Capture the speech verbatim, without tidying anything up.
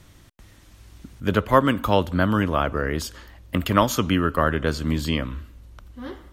The department called memory libraries and can also be regarded as a museum.